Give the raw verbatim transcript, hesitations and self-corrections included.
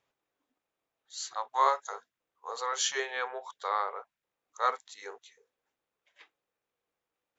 собака возвращение мухтара картинки